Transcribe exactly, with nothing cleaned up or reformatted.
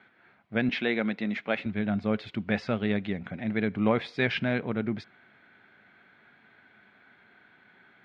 Wenn ein Schläger mit dir nicht sprechen will, dann solltest du besser reagieren können. Entweder du läufst sehr schnell oder du bist